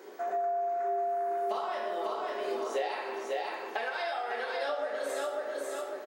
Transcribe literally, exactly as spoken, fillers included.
Five, five, exact, exact. And I already know where this over, this over.